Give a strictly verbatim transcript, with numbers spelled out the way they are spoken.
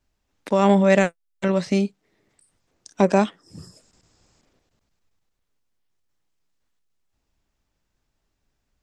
podamos ver a- algo así acá.